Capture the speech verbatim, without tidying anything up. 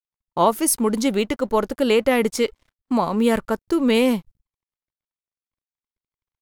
Office முடிஞ்சு வீட்டுக்கு போறதுக்கு லேட் ஆயிடுச்சு, மாமியார் கத்துமே.